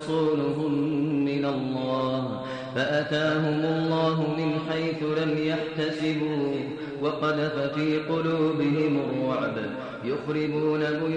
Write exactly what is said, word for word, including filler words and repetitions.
رسولهم من الله فأتاهم الله من حيث لم يحتسبوا وقذف في قلوبهم الرعب يخربون